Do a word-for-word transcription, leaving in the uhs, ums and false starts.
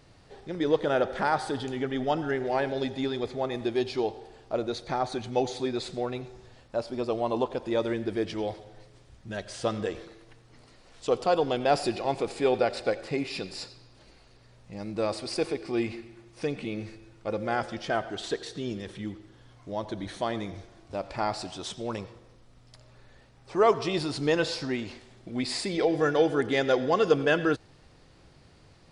You're going to be looking at a passage, and you're going to be wondering why I'm only dealing with one individual out of this passage mostly this morning. That's because I want to look at the other individual next Sunday. So I've titled my message, Unfulfilled Expectations, and uh, specifically thinking out of Matthew chapter sixteen, if you want to be finding that passage this morning. Throughout Jesus' ministry, we see over and over again that one of the members